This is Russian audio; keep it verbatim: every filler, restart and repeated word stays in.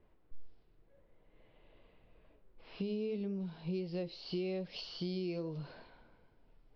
фильм изо всех сил